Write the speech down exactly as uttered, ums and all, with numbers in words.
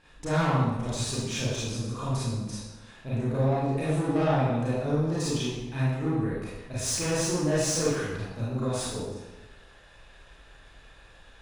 Down, Protestant churches of the continent, and regard every line of their own liturgy and rubric as scarcely less sacred than the gospel.